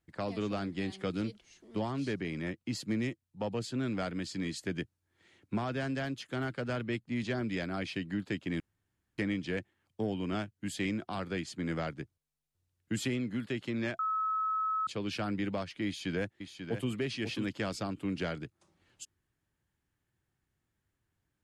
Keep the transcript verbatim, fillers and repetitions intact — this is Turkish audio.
Kaldırılan genç kadın doğan bebeğine ismini babasının vermesini istedi. Madenden çıkana kadar bekleyeceğim diyen Ayşe Gültekin'in genince oğluna Hüseyin Arda ismini verdi. Hüseyin Gültekin'le çalışan bir başka işçi de, işçi de otuz beş yaşındaki Hasan Tuncer'di.